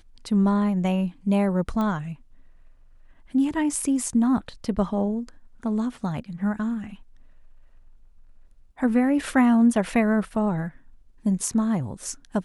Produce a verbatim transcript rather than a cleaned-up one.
to mine they ne'er reply, and yet I cease not to behold the love-light in her eye. Her very frowns are fairer far than smiles of